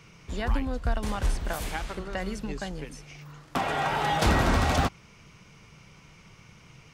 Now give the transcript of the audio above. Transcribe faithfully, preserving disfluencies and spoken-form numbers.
Я думаю, Карл Маркс прав. Капитализму конец.